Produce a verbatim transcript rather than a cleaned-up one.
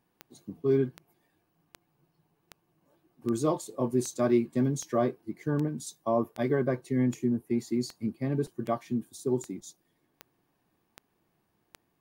is completed. The results of this study demonstrate the occurrence of agrobacterium human feces in cannabis production facilities.